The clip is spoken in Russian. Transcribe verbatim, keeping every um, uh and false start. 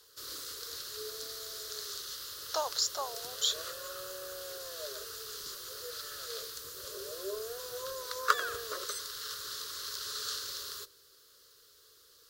Топ сто лучший.